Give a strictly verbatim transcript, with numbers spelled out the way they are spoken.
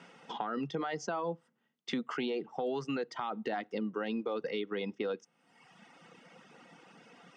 harm to myself to create holes in the top deck and bring both Avery and Felix.